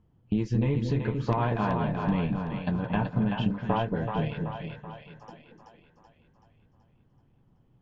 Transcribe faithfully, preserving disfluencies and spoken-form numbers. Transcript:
He is a namesake of Frye Island, Maine, and the aforementioned Fryeburg, Maine.